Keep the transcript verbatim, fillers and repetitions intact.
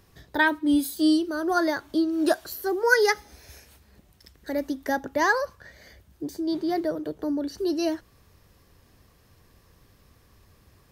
transmisi manual yang injak semua ya. Ada tiga pedal. Di sini dia ada untuk tombol di sini aja ya.